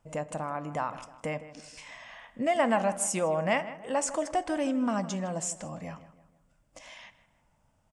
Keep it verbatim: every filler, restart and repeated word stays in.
teatrali d'arte. Nella narrazione l'ascoltatore immagina la storia.